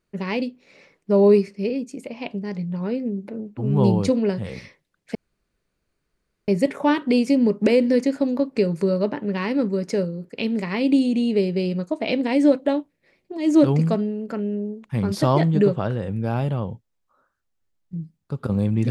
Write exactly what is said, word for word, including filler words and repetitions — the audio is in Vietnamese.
gái đi. Rồi thế thì chị sẽ hẹn ra để nói. Đúng Nhìn rồi, chung là hẹn. phải dứt khoát đi chứ, một bên thôi chứ không có kiểu vừa có bạn gái mà vừa chở em gái đi đi về về, mà có phải em gái ruột đâu. Em gái ruột thì Đúng, còn còn hàng còn chấp nhận xóm chứ có được. phải là em gái đâu. Ừ. Có cần em đi